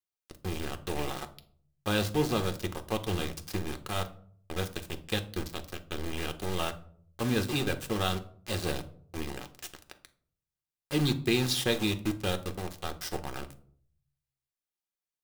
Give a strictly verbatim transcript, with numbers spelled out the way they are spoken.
milliárd dollár. Ha ezt hozzávettük a katonai civil kárt, a veszteség kétszázhetven milliárd dollár, ami az évek során ezer milliárd. Ennyi pénz segít vitelt az ország soha nem.